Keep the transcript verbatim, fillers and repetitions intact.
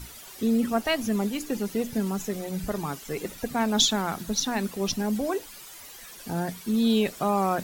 И не хватает взаимодействия со средствами массовой информации. Это такая наша большая эн ка о-шная боль. И